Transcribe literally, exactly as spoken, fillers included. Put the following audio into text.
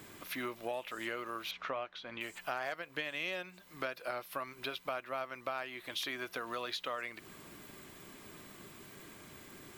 a few of Walter Yoder's trucks, and you I haven't been in, but uh, from just by driving by, you can see that they're really starting to